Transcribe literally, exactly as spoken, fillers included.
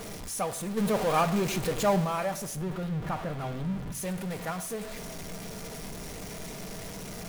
sau să uită într-o corabie și treceau marea să se ducă în Capernaum, se întunecase